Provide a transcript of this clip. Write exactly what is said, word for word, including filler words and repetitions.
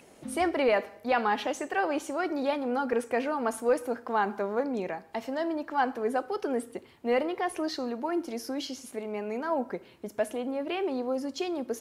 Всем привет! Я Маша Осетрова, и сегодня я немного расскажу вам о свойствах квантового мира. О феномене квантовой запутанности наверняка слышал любой интересующийся современной наукой, ведь в последнее время его изучению посвящено